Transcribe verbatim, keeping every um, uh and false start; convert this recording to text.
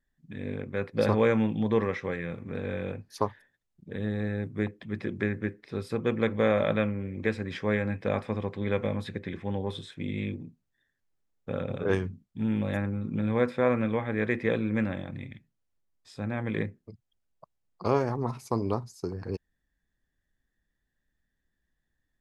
آه، بقت بقى صح. هواية م- مضرة شوية. آه، صح. آه، بت بت بت بتسبب لك بقى ألم جسدي شوية، إن أنت قاعد فترة طويلة بقى ماسك التليفون وباصص فيه. ف... ايوه. مم، يعني من الهوايات فعلا الواحد يا ريت يقلل منها يعني، بس هنعمل إيه؟ اه يا عم، احسن بس يعني